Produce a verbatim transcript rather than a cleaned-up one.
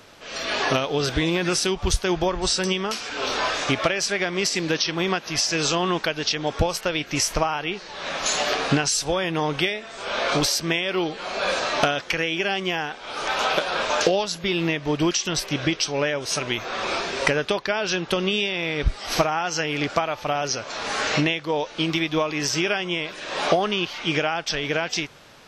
ozbiljnije da se upuste u borbu sa njima i pre svega mislim da ćemo imati sezonu kada ćemo postaviti stvari na svoje noge u smeru kreiranja ozbiljne budućnosti beach volleja u Srbiji. Kada to kažem, to nije fraza ili parafraza, nego individualiziranje onih igrača, igrači